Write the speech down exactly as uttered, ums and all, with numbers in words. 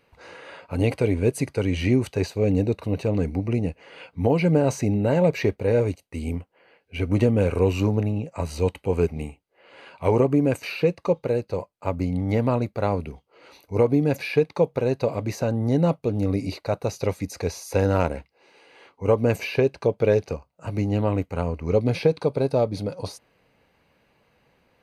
A niektorí vedci, ktorí žijú v tej svojej nedotknuteľnej bubline, môžeme asi najlepšie prejaviť tým, že budeme rozumní a zodpovední. A urobíme všetko preto, aby nemali pravdu. Urobíme všetko preto, aby sa nenaplnili ich katastrofické scenáre. Urobme všetko preto, aby nemali pravdu. Urobme všetko preto, aby sme ostali